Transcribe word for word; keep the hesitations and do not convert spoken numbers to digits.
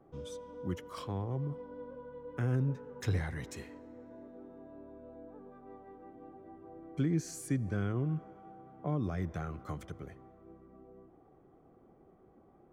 with calm and clarity. Please sit down or lie down comfortably.